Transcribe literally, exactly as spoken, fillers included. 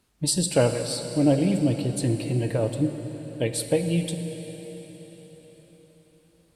Missus Travis, when I leave my kids in kindergarten, I expect you to